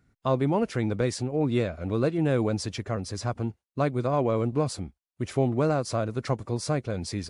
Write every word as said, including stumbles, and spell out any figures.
I'll be monitoring the basin all year and will let you know when such occurrences happen, like with Arwo and Blossom, which formed well outside of the tropical cyclone season.